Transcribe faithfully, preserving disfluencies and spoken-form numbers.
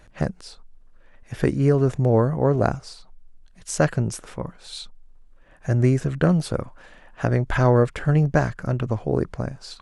Hence, if it yieldeth more or less, it seconds the force, and these have done so, having power of turning back unto the holy place.